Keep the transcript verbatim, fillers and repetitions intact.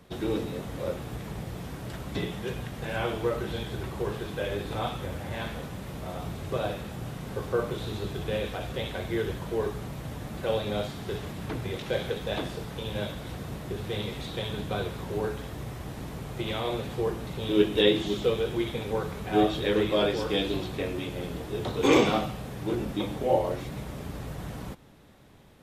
doing it, but it, and I would represent to the court that that is not going to happen. Uh, but for purposes of the day, if I think I hear the court telling us that the effect of that subpoena is being extended by the court beyond the fourteenth, do a date so that we can work out which everybody's schedules can be handled, but it not wouldn't be quashed